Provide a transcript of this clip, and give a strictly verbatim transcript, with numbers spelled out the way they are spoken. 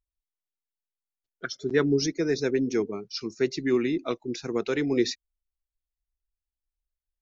Estudià música des de ben jove, solfeig i violí al Conservatori Municipal.